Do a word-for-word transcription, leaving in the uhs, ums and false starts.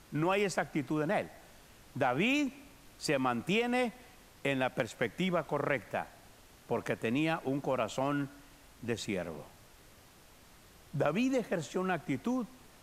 no hay exactitud en él. David se mantiene en la perspectiva correcta porque tenía un corazón de siervo. David ejerció una actitud